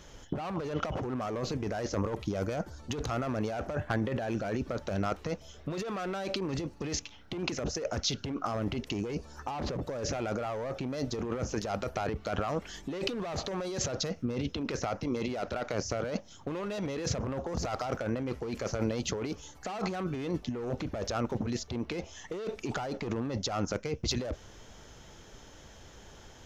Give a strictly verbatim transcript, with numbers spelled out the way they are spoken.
राम भजन का फूल मालों से विदाई समारोह किया गया, जो थाना मनियार पर हंड्रेड डायल गाड़ी पर तैनात थे। मुझे मानना है कि मुझे पुलिस टीम की सबसे अच्छी टीम आवंटित की गई। आप सबको ऐसा लग रहा होगा कि मैं जरूरत से ज्यादा तारीफ कर रहा हूं, लेकिन वास्तव में ये सच है। मेरी टीम के साथी मेरी यात्रा का हिस्सा रहे। उन्होंने मेरे सपनों को साकार करने में कोई कसर नहीं छोड़ी ताकि हम विभिन्न लोगों की पहचान को पुलिस टीम के एक इकाई के रूप में जान सके। पिछले